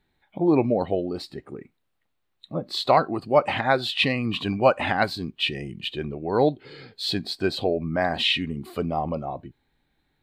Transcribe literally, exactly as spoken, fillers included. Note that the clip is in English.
a little more holistically. Let's start with what has changed and what hasn't changed in the world since this whole mass shooting phenomenon began.